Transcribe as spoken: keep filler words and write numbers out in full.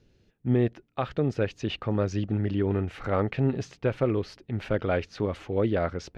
Mit achtundsechzig Komma sieben Millionen Franken ist der Verlust im Vergleich zur Vorjahresperiode